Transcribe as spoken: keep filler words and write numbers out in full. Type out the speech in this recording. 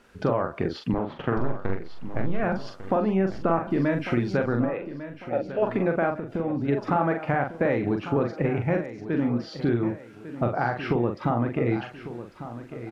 darkest, most horrific, and yes, funniest documentaries ever made. I'm talking about the film The Atomic Cafe, which was a head-spinning stew of actual atomic age